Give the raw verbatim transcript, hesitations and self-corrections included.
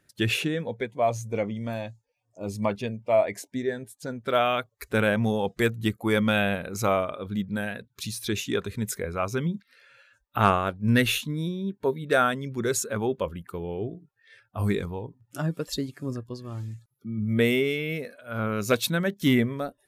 těším. Opět vás zdravíme z Magenta Experience Centra, kterému opět děkujeme za vlídné přístřeší a technické zázemí. A dnešní povídání bude s Evou Pavlíkovou. Ahoj, Evo. Ahoj, Petře, díky moc za pozvání. My uh, začneme tím,